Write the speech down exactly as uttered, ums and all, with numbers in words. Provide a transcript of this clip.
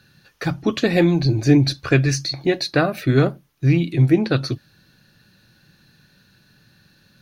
Kaputte Hemden sind prädestiniert dafür, sie im Winter zu tragen.